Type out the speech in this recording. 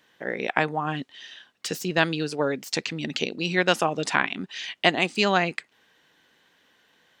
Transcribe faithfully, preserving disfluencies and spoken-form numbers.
I want to see them use words to communicate. We hear this all the time. And I feel like